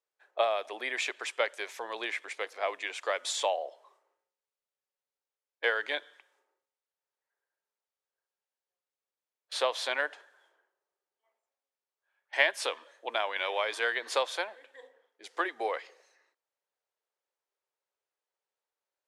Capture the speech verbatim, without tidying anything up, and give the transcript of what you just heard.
Uh, the leadership perspective, from a leadership perspective, how would you describe Saul? Arrogant? Self-centered? Handsome. Well, now we know why he's arrogant and self-centered. He's a pretty boy.